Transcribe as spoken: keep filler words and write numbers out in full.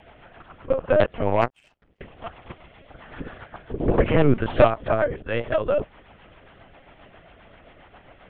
Well, that's a watch. Again, with the soft tires, they held up